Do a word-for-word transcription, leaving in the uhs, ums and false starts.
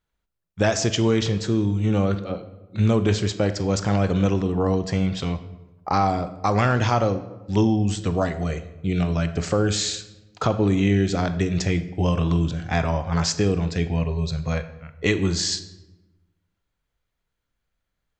that situation too, you know, uh, no disrespect to us, kind of like a middle of the road team. So I I learned how to lose the right way. You know, like the first couple of years, I didn't take well to losing at all, and I still don't take well to losing. But it was